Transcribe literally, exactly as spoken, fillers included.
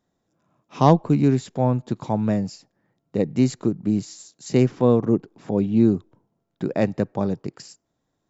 how could you respond to comments that this could be safer route for you to enter politics